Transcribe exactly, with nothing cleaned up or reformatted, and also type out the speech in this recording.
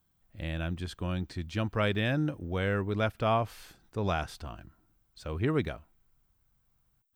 And I'm just going to jump right in where we left off the last time. So here we go.